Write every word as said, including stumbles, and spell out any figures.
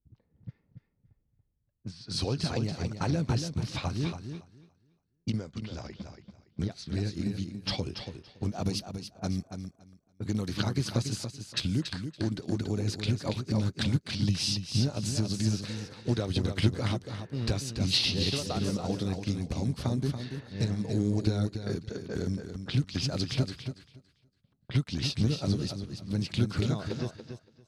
sollte einen ja im allerbesten Fall immer begleiten. Das wäre irgendwie toll. Und aber ich, aber ich, ähm, ähm, genau, die Frage ist, was ist, was ist Glück? Und, oder, oder ist Glück auch immer glücklich? Ne? Also es ist ja so dieses, oder habe ich aber Glück gehabt, dass ich jetzt in einem Auto nicht gegen einen Baum gefahren bin? Ähm, oder äh, äh, glücklich, also Glück, glücklich. Ne? Also ich, wenn ich Glück höre,